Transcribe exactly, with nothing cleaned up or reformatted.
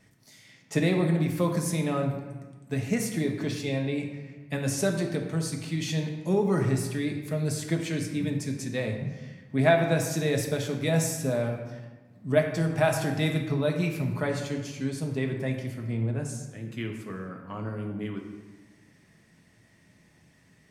Today we're going to be focusing on the history of Christianity and the subject of persecution over history from the scriptures even to today. We have with us today a special guest, uh, Rector, Pastor David Pileggi from Christ Church, Jerusalem. David, thank you for being with us. Thank you for honoring me with